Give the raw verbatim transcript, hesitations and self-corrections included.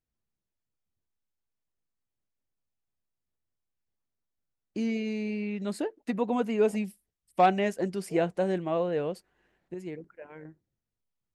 Y no sé, tipo como te digo, así, fans entusiastas del Mago de Oz decidieron crear.